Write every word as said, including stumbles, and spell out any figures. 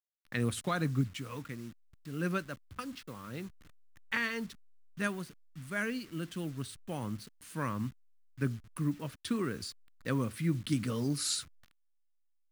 And it was quite a good joke, and he delivered the punchline, and there was very little response from the group of tourists. There were a few giggles,